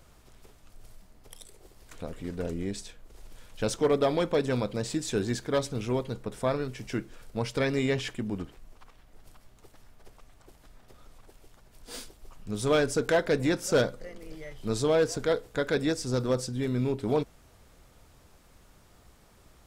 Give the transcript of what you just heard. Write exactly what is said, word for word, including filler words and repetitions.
Так, еда есть. Сейчас скоро домой пойдем относить все. Здесь красных животных подфармим чуть-чуть. Может, тройные ящики будут. Называется «Как одеться...» Называется «Как, как одеться за двадцать две минуты». Вон.